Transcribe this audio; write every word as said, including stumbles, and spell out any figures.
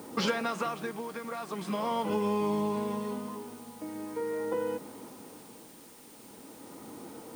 Вже назавжди будем разом знову.